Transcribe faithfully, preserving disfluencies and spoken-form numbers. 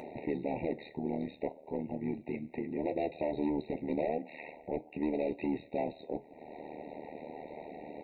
Hilda högskolan i Stockholm har bjudit in till. Jag var världsans och Josef Minell och vi var där i tisdags och